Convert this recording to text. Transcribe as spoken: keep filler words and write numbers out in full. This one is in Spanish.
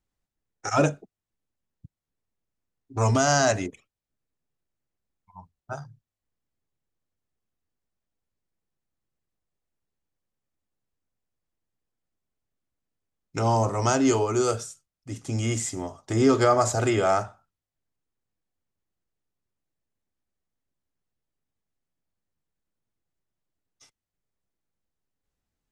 Ahora, Romario. Ah, no, Romario, boludo, es distinguidísimo. Te digo que va más arriba, ¿ah?